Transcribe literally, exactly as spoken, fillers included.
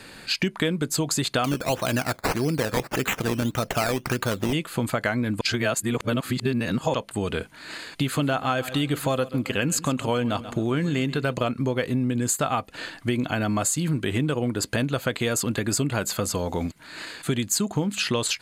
Stübgen bezog sich damit auf eine Aktion der rechtsextremen Partei Dritter Weg vom vergangenen Wochenende entstoppt wurde. Die von der AfD geforderten Grenzkontrollen nach Polen lehnte der Brandenburger Innenminister ab, wegen einer massiven Behinderung des Pendlerverkehrs und der Gesundheitsversorgung. Für die Zukunft schloss